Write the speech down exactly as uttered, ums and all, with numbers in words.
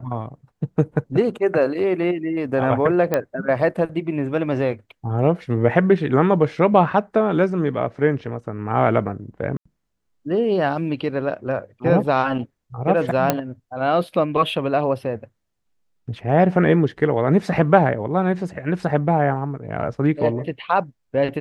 اه. ليه كده؟ ليه ليه ليه؟ ده انا بحب. بقول لك ريحتها دي بالنسبه لي مزاج. ما اعرفش، ما بحبش لما بشربها حتى لازم يبقى فرنش مثلا معاها لبن، فاهم؟ ليه يا عم كده؟ لا لا ما كده اعرفش. تزعلني. ما كده اعرفش انا. تزعلني، انا اصلا بشرب القهوه ساده. مش عارف انا ايه المشكله، والله نفسي احبها، والله انا نفسي نفسي احبها يا عم يا صديقي بقت والله. تتحب، بقت